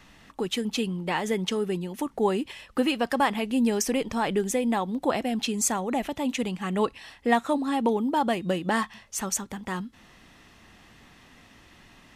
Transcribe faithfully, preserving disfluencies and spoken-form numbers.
của chương trình đã dần trôi về những phút cuối. Quý vị và các bạn hãy ghi nhớ số điện thoại đường dây nóng của ép em chín sáu Đài Phát thanh Truyền hình Hà Nội là không hai bốn ba bảy bảy ba sáu sáu tám tám.